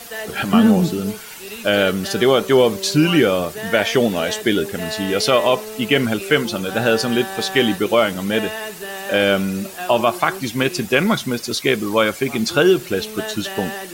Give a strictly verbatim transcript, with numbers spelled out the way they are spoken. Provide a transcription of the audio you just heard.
mange år siden. Um, så det var, det var tidligere versioner af spillet, kan man sige. Og så op igennem halvfemserne, der havde sådan lidt forskellige berøringer med det. Um, og var faktisk med til Danmarksmesterskabet, hvor jeg fik en tredjeplads på et tidspunkt.